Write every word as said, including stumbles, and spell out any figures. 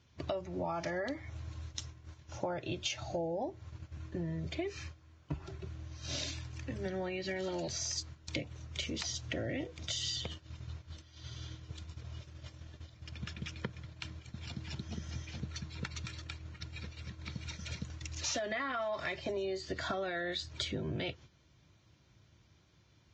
of water for each hole. Okay. And then we'll use our little stick to stir it. So now I can use the colors to make